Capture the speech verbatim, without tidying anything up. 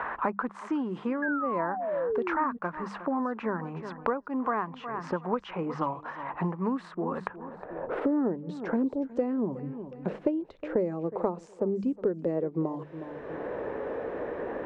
I could see here and there the track of his former journeys, broken branches of witch hazel and moosewood, ferns trampled down, a faint trail across some deeper bed of moss.